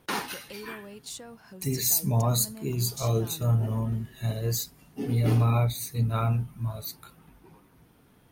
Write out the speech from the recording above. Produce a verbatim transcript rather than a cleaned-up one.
This mosque is also known as Myanmar Sinan Mosque.